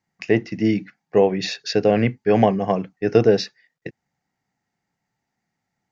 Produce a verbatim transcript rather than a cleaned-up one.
Kleti Tiig proovis seda nippi omal nahal ja tõdes, et